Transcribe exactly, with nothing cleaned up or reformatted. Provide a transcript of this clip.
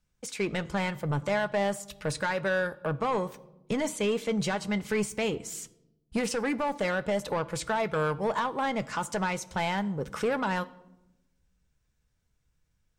treatment plan from a therapist, prescriber, or both in a safe and judgment-free space. Your Cerebral therapist or prescriber will outline a customized plan with clear milestones